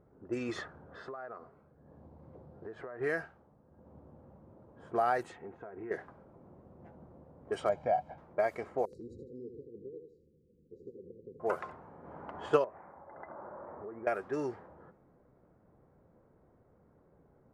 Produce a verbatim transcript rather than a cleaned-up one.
these slide on. This right here slides inside here. Just like that. Back and forth. Forth. So, what you gotta do